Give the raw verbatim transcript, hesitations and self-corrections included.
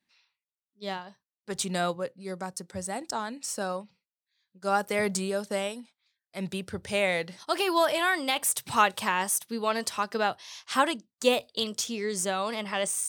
Yeah. But you know what you're about to present on, so go out there, do your thing, and be prepared. Okay, well, in our next podcast, we want to talk about how to get into your zone and how to